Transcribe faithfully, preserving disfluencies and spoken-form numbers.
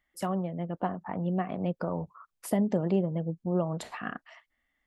教你的那个办法，你买那个三得利的那个乌龙茶，